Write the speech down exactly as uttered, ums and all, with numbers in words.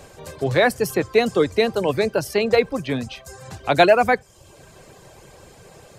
O resto é setenta, oitenta, noventa, cem, daí por diante. A galera vai